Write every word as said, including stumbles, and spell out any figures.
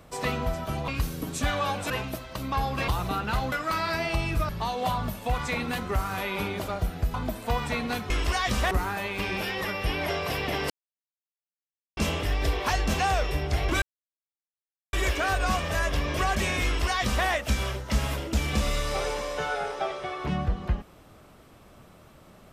I'm an old rave. Oh, I'm foot in the grave. I'm foot in the grave. Hello! Will you turn off that running racket?